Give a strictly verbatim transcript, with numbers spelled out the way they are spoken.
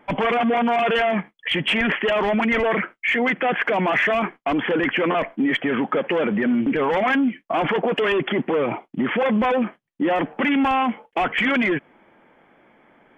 apărăm onoarea și cinstea românilor și uitați cam așa, am selecționat niște jucători din români, am făcut o echipă de fotbal, iar prima acțiune